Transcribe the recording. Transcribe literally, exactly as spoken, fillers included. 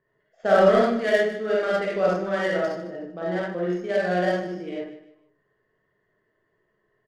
Zaborrontzi areztu emateko asmoa ere bazuten, baina poliziak galarazi zien.